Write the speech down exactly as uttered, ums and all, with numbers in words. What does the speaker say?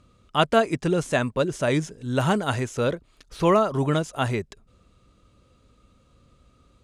आता इथलं sample size लहान आहे सर, सोळा रूग्णच आहेत.